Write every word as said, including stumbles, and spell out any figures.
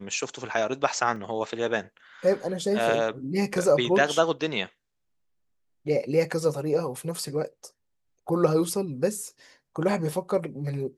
مش شفته في الحقيقه، قريت بحث عنه، هو في اليابان. فاهم؟ انا شايف ان آه ليها كذا ابروتش، بيدغدغوا الدنيا. ليها ليها كذا طريقه، وفي نفس الوقت كله هيوصل، بس كل واحد بيفكر من